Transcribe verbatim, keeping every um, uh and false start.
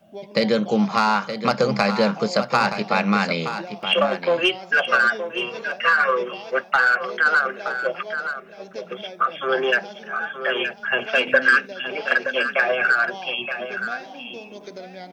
แต่เดือนกุมภามาถึงท้ายเดือนพฤษภาที่ผ่านมานี่ช่วงโควิดระบาดทางวัดป่าถ้าเราถ้าเราถ้าเราส่วนเนี่ยในในสถานที่การกระจายอาหาร